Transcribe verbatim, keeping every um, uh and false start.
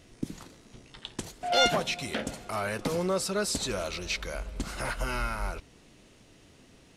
Опачки! А это у нас растяжечка. Ха-ха!